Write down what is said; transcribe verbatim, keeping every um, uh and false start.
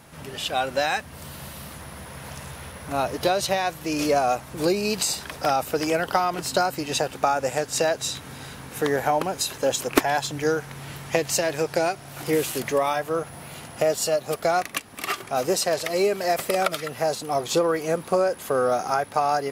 Get a shot of that. Uh, it does have the uh, leads uh, for the intercom and stuff. You just have to buy the headsets for your helmets. That's the passenger headset hookup. Here's the driver headset hookup. Uh, this has A M, F M, and then it has an auxiliary input for uh, iPod.